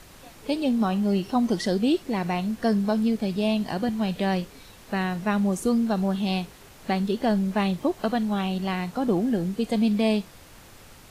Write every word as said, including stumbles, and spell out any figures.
Thế nhưng mọi người không thực sự biết là bạn cần bao nhiêu thời gian ở bên ngoài trời, và vào mùa xuân và mùa hè, bạn chỉ cần vài phút ở bên ngoài là có đủ lượng vitamin D.